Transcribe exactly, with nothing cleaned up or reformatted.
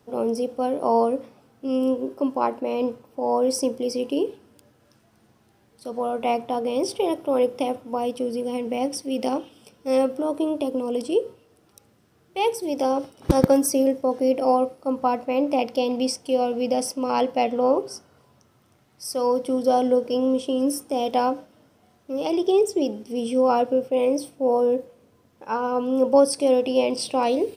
non-zipper or mm, compartment for simplicity. So protect against electronic theft by choosing handbags with a uh, blocking technology. Bags with a, a concealed pocket or compartment that can be secured with a small padlocks. So choose a locking machines that are elegance with visual preference for um, both security and style.